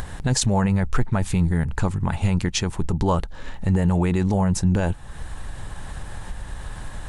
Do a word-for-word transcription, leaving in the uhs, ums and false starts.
Next morning, I pricked my finger and covered my handkerchief with the blood, and then awaited Lawrence in bed.